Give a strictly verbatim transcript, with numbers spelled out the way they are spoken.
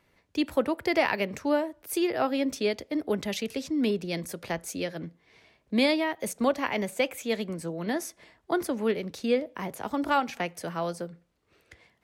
die Produkte der Agentur zielorientiert in unterschiedlichen Medien zu platzieren. Mirja ist Mutter eines sechsjährigen Sohnes und sowohl in Kiel als auch in Braunschweig zu Hause.